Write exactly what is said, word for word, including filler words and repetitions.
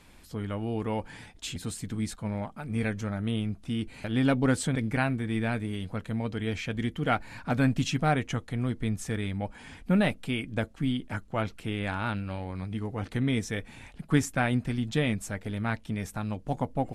di lavoro, ci sostituiscono nei ragionamenti, l'elaborazione grande dei dati in qualche modo riesce addirittura ad anticipare ciò che noi penseremo. Non è che da qui a qualche anno, non dico qualche mese, questa intelligenza che le macchine stanno poco a poco